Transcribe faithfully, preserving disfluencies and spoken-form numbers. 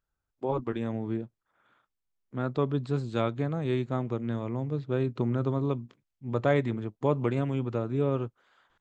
बहुत बढ़िया मूवी है। मैं तो अभी जस्ट जाके ना यही काम करने वाला हूँ बस भाई। तुमने तो मतलब बता ही दी मुझे, बहुत बढ़िया मूवी बता दी। और